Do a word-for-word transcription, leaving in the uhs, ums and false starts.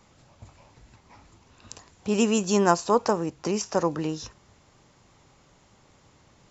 переведи на сотовый триста рублей